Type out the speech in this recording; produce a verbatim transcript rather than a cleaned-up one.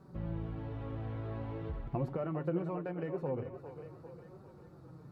നമസ്കാരം. വെട്ടന്യൂസ് ഓൺ ടൈമിലേക്ക് സ്വാഗതം.